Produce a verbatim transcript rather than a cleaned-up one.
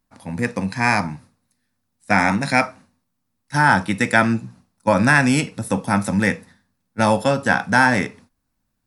ของเพศตรงข้ามสามนะครับถ้ากิจกรรมก่อนหน้านี้ประสบความสำเร็จเราก็จะได้